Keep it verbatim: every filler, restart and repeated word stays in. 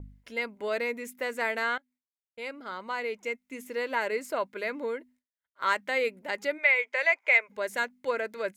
इतलें बरें दिसता जाणा, हे म्हामारेचें तिसरें ल्हारूय सोंपलें म्हूण. आतां एकदांचें मेळटलें कॅम्पसांत परत वचपाक.